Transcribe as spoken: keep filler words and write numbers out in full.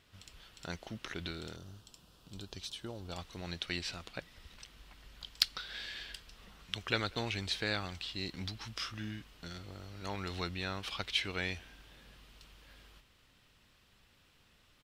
un couple de, de textures. On verra comment nettoyer ça après. Donc là maintenant j'ai une sphère hein, qui est beaucoup plus, euh, là on le voit bien, fracturée.